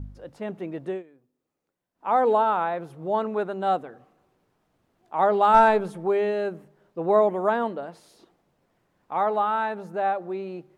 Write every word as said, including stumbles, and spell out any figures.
attempting to do. Our lives one with another, our lives with the world around us, our lives that we